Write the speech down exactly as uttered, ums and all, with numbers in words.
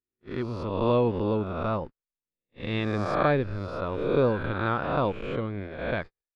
It was low below the belt, and in spite of himself, Phil could not help showing the effect.